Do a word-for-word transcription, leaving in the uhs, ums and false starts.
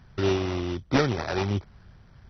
i pionieri